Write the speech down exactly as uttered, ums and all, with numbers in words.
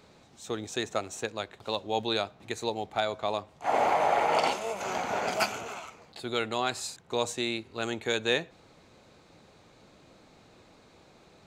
So you can see it's starting to set like a lot wobblier. It gets a lot more pale colour. So we've got a nice glossy lemon curd there.